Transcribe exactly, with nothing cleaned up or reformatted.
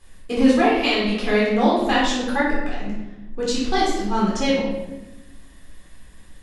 In his right hand he carried an old-fashioned carpet-bag, which he placed upon the table.